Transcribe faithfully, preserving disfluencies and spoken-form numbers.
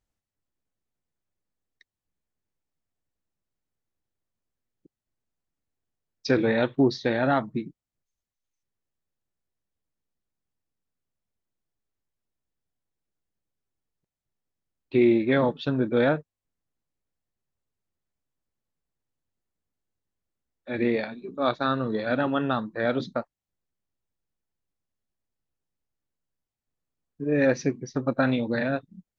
चलो यार, पूछ लो यार आप भी। ठीक है, ऑप्शन दे दो यार। अरे यार, ये तो आसान हो गया यार, अमन नाम था यार उसका। अरे ऐसे कैसे पता नहीं होगा यार।